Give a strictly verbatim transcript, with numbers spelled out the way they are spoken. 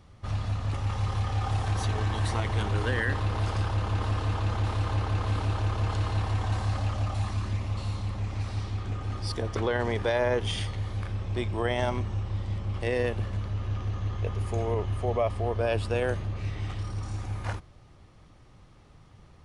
See what it looks like under there. It's got the Laramie badge, big ram head, got the four four by four badge there.